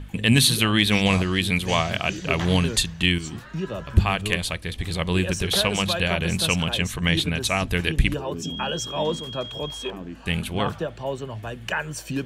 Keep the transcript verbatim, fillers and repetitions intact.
And this is the reason, one of the reasons why I, I wanted to do a podcast like this, because I believe that there's so much data and so much information that's out there that people things work.